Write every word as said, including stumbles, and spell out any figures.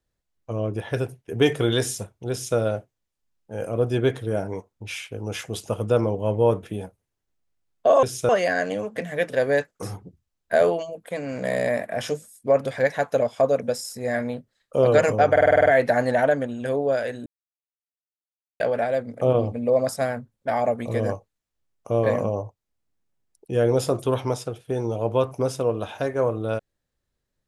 اه دي حتت بكر، لسه لسه. آه، أراضي بكر يعني، مش مش مستخدمة وغابات فيها اه لسه. يعني ممكن حاجات غابات، او ممكن آه، اشوف برضو حاجات حتى لو حضر، بس يعني اه اجرب اه ابعد عن العالم اللي هو ال- او العالم اه اللي هو مثلا العربي كده. اه اه فاهم. اه يعني مثلا تروح مثلا فين، غابات مثلا ولا حاجة ولا؟